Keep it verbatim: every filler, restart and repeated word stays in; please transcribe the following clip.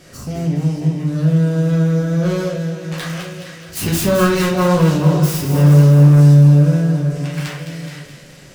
خونه چشای ما